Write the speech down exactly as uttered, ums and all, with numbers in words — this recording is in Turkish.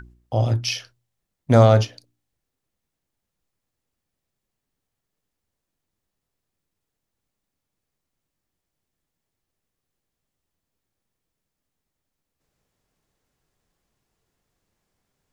Ağaç. Ne ağacı?